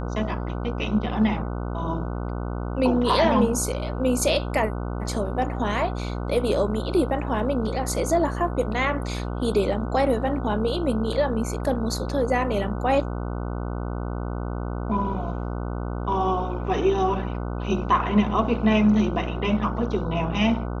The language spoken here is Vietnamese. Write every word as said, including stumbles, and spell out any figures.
sẽ gặp những cái cản trở nào? Ờ, Mình nghĩ là mình sẽ mình sẽ cản trở với văn hóa ấy. Tại vì ở Mỹ thì văn hóa mình nghĩ là sẽ rất là khác Việt Nam. Thì để làm quen với văn hóa Mỹ, mình nghĩ là mình sẽ cần một số thời gian để làm quen. Ờ, ờ, vậy uh, hiện tại nè, ở Việt Nam thì bạn đang học ở trường nào ha?